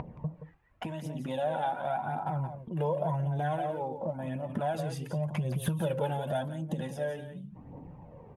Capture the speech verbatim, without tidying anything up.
que me sirviera a, a, a, un lo- a un largo o mediano plazo, así como que es súper bueno, ¿verdad? Me interesa y